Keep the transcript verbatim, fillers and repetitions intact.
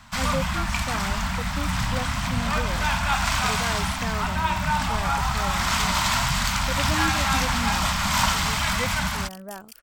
As they passed by, the priest blessed him and would, but his eyes fell on him throughout the colour and gloom. But the danger he did not, as looked wistfully on Ralph.